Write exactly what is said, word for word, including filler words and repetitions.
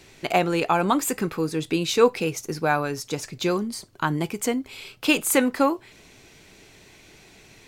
Emily are amongst the composers being showcased, as well as Jessica Jones, Anne Nikitin, Kate Simcoe,